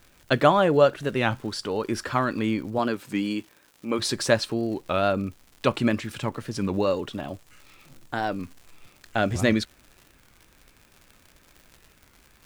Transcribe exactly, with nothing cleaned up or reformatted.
A guy I worked with at the Apple Store is currently one of the most successful um, documentary photographers in the world now. Um, um, his wow. name is